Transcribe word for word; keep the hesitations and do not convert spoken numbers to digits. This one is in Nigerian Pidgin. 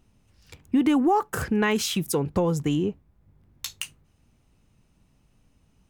You dey work night shift on Thursday?